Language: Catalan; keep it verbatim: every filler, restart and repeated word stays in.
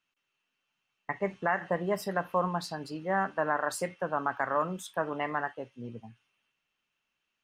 Aquest plat devia ser la forma senzilla de la recepta de macarrons que donem en aquest llibre.